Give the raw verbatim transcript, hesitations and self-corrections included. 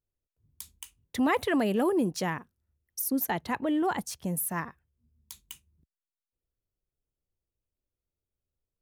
Tumatir mai launin ja, tsutsa ta ɓullo a cikinsa.